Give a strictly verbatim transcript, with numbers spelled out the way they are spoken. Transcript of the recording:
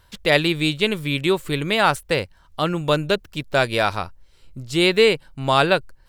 television video फिल्में आस्तै अनुबंधत कीता गेआ हा, जेह्‌दे मालक